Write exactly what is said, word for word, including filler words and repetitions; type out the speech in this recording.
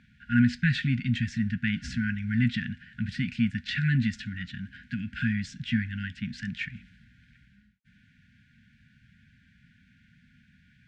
And I'm especially interested in debates surrounding religion, and particularly the challenges to religion that were posed during the nineteenth century.